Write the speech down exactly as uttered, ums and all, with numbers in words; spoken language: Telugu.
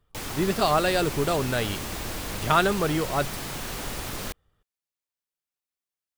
వివిధ ఆలయాలు కూడా ఉన్నాయి. ధ్యానం మరియు ఆధ్యాత్మిక